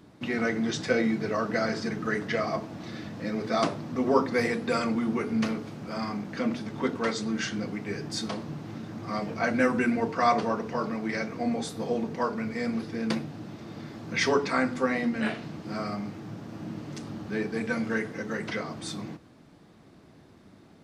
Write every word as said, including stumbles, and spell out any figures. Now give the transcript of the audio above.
Again, I can just tell you that our guys did a great job, and without the work they had done, we wouldn't have um, come to the quick resolution that we did. So um, I've never been more proud of our department. We had almost the whole department in within a short time frame, and um, they they done great a great job. So.